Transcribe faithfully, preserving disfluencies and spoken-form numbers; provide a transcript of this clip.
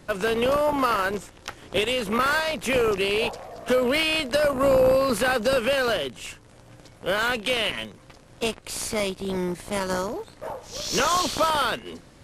of the new month, it is my duty to read the rules of the village. Again. Exciting fellow. No fun.